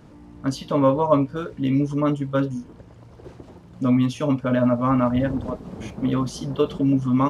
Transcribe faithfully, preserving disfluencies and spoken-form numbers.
Ensuite, on va voir un peu les mouvements du bas du jeu. Donc bien sûr, on peut aller en avant, en arrière, droite, gauche. Mais il y a aussi d'autres mouvements